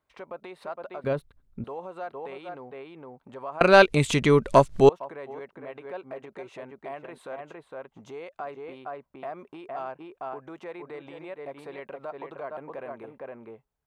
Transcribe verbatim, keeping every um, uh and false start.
ਰਾਸ਼ਟਰਪਤੀ ਸੱਤ ਅਗਸਤ ਦੋ ਹਜ਼ਾਰ ਤੇਈ ਨੂੰ Jawahar Lal institute of post graduate medical education and research ਜੇ ਆਈ P M E R Puducherry ਦੇ ਲੀਨੀਅਰ ਐਕਸੇਲੇਟਰ ਦਾ ਉਦਘਾਟਨ ਕਰਨਗੇ